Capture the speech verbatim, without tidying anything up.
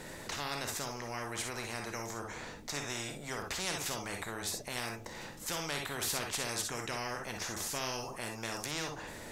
ton of film noir was really handed over to the European filmmakers, and filmmakers such as Godard and Truffaut and Melville